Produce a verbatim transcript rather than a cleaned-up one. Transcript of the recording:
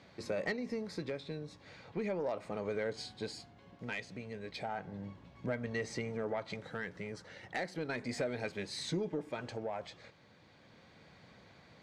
Is that anything, suggestions? We have a lot of fun over there. It's just nice being in the chat and reminiscing or watching current things. X-Men ninety-seven has been super fun to watch.